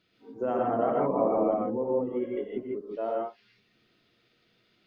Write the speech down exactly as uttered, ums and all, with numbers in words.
nzamaraho abantu bo muri Egiputa